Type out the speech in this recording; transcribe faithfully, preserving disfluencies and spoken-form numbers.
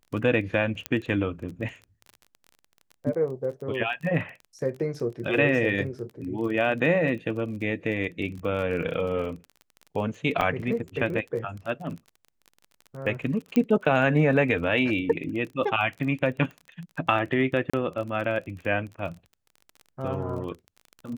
उधर एग्जाम्स पे चिल होते थे। अरे उधर तो वो याद है? सेटिंग्स होती थी अरे भाई, सेटिंग्स होती थी। वो याद है जब हम गए थे एक बार, अ, कौन सी आठवीं पिकनिक कक्षा का पिकनिक पे। एग्जाम था ना। हाँ। पिकनिक की तो कहानी अलग है भाई। ये तो आठवीं का जो आठवीं का जो हमारा एग्जाम था। हाँ हाँ। तो हम